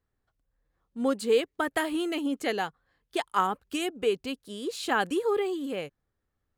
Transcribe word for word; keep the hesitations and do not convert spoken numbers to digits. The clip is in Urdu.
مجھے پتہ ہی نہیں چلا کہ آپ کے بیٹے کی شادی ہو رہی ہے!